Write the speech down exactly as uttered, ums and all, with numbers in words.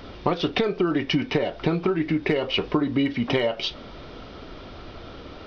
Well, that's a ten thirty-two tap. ten thirty-two taps are pretty beefy taps.